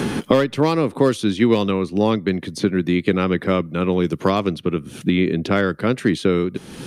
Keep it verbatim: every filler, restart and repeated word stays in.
All right, Toronto, of course, as you well know, has long been considered the economic hub, not only of the province, but of the entire country. So